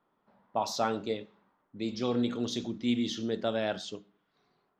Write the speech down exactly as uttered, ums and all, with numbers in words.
passa anche dei giorni consecutivi sul metaverso.